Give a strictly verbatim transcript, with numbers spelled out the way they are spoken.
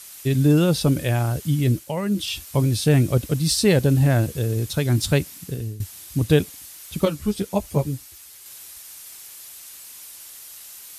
leder, som er i en Orange-organisering, og, og de ser den her øh, tre gange tre øh, model, så går det pludselig op for dem.